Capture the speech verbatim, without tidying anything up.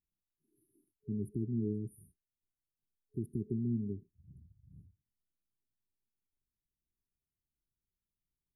con estas medidas que está tomando.